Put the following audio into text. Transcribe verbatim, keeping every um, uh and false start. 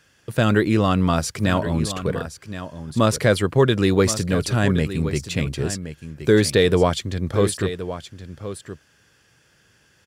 Founder Elon Musk now Founder owns Elon Twitter. Musk, now owns Musk Twitter. has reportedly wasted Musk no time making big changes. Making big Thursday, changes. The Washington Post Thursday, the Washington Post